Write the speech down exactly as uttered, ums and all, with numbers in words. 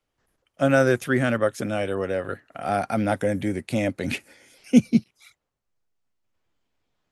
Another three hundred bucks a night or whatever. I, I'm not going to do the camping.